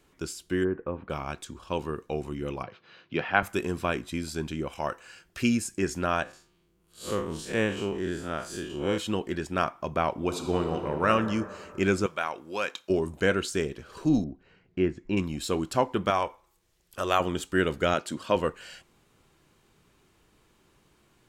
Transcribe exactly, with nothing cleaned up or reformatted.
the Spirit of God to hover over your life. You have to invite Jesus into your heart. Peace is not situational. It is not about what's going on around you. It is about what, or better said, who is in you. So we talked about allowing the Spirit of God to hover.